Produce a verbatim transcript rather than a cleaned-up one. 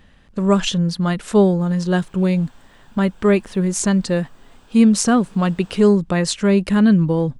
The Russians might fall on his left wing, might break through his center. He himself might be killed by a stray cannonball.